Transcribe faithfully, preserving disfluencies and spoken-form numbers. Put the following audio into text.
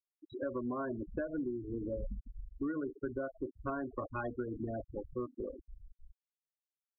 ever mined, the seventies was a really productive time for high-grade natural turquoise.